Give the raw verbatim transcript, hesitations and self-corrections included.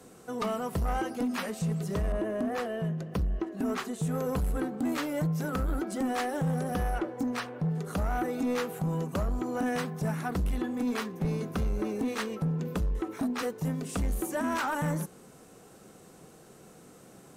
ورا فراقك الشتاء لو تشوف البيت رجع خايف وظلت احرك الميل بيدي حتى تمشي الساعة